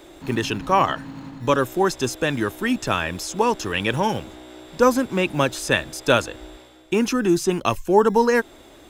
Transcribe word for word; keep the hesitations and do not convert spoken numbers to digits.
conditioned car, but are forced to spend your free time sweltering at home. Doesn't make much sense, does it? Introducing affordable air